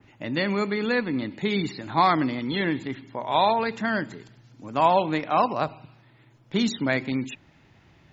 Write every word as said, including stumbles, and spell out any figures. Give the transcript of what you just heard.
And then we'll be living in peace and harmony and unity for all eternity with all the other peacemaking